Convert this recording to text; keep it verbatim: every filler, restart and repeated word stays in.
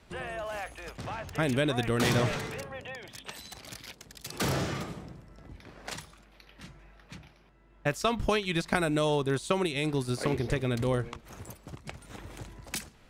I invented the tornado. At some point, you just kind of know there's so many angles that someone can take on a door.